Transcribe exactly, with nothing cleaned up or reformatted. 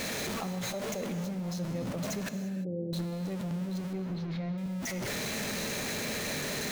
abafata ibyemezo bya politiki n'abandi bayobozi mu nzego nkuru z'igihugu zijyanye n'umutekano